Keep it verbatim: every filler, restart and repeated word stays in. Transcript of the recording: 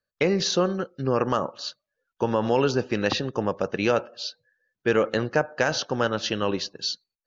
Ells són "normals", com a molt es defineixen com a patriotes, però en cap cas com a nacionalistes.